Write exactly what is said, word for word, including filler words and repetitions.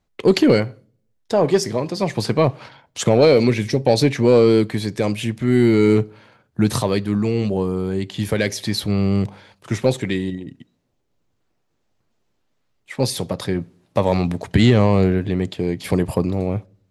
Ok, ouais. Putain, ok, c'est grave intéressant, je pensais pas. Parce qu'en vrai, euh, moi j'ai toujours pensé, tu vois, euh, que c'était un petit peu euh, le travail de l'ombre euh, et qu'il fallait accepter son. Parce que je pense que les. Je pense qu'ils sont pas très. Pas vraiment beaucoup payés, hein, euh, les mecs euh, qui font les prods, non, ouais.